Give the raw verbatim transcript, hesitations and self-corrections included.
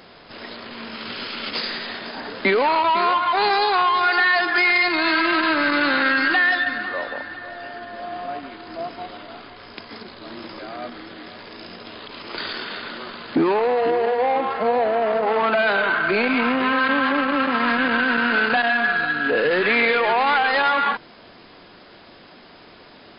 يوفون بالنذر يوفون بالنذر